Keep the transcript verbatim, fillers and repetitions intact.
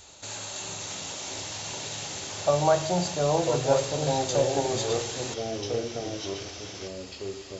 Алматинская область, достопримечательности.